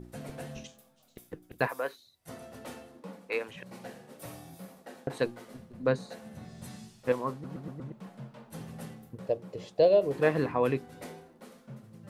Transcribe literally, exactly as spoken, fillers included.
تفتح بس، هي مش نفسك بس، فاهم قصدي؟ انت بتشتغل وتريح اللي حواليك.